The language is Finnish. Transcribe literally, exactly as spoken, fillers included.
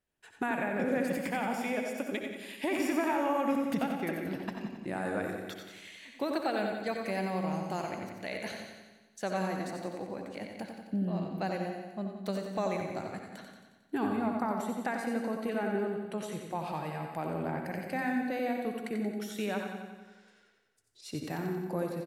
määräänyt yhdestäkään asiasta, niin eikö se vähän lohduttaa? Kyllä. Ja hyvä juttu. Kuinka paljon Jokke ja Noora on tarvinnut teitä? Sä vähän jo Satu puhuitkin, että mm. on välillä on tosi paljon tarvetta. Joo, joo, kausittain sillä kun tilanne on ollut tosi paha ja paljon lääkärikäyntejä, tutkimuksia. Sitä on koitettu